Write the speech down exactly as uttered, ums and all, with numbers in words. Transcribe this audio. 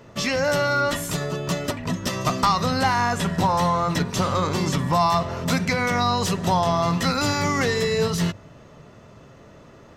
Just for all the lies upon the tongues of all the girls upon the rails.